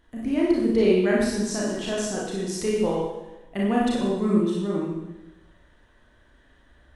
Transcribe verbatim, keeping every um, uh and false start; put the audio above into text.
At the end of the day, Remsen sent the chestnut to his stable and went to Ogurum's room.